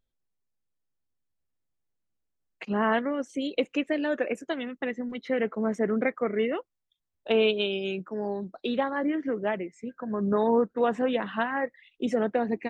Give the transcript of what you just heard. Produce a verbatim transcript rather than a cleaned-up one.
Claro, sí, es que esa es la otra. Eso también me parece muy chévere, como hacer un recorrido, eh, como ir a varios lugares, ¿sí? Como no tú vas a viajar y solo te vas a quedar